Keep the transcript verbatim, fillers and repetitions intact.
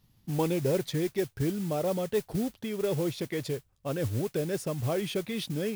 મને ડર છે કે ફિલ્મ મારા માટે ખૂબ તીવ્ર હોઈ શકે છે અને હું તેને સંભાળી શકીશ નહીં.